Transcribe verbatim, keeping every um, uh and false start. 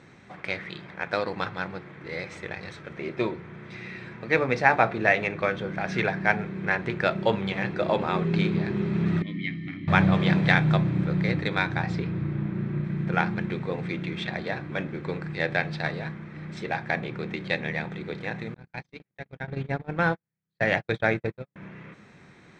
cavey atau rumah marmut ya, istilahnya seperti itu. Oke pemirsa, apabila ingin konsultasi silahkan nanti ke omnya, ke Om Audi ya, om yang tampan, om yang cakep. Oke, terima kasih telah mendukung video saya, mendukung kegiatan saya. Silahkan ikuti channel yang berikutnya. Terima kasih. Saya kurang lebihnya mohon maaf. Saya Agus Wahyudodjo.